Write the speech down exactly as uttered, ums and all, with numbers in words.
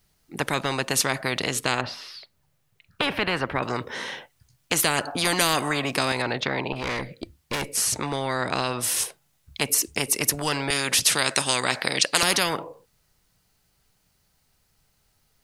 the problem with this record is that, if it is a problem, is that you're not really going on a journey here. It's more of, it's it's it's one mood throughout the whole record. And I don't,